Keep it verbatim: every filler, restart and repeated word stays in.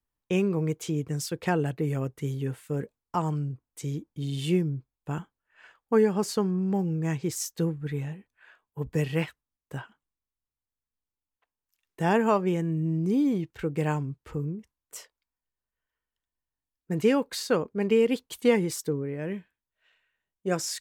En gång i tiden så kallade jag det ju för anti-gympa. Och jag har så många historier att berätta. Där har vi en ny programpunkt. Men det är också, men det är riktiga historier. Jag